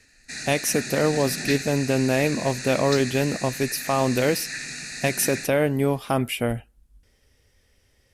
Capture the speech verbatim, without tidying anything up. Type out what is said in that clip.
Exeter was given the name of the origin of its founders, Exeter, New Hampshire.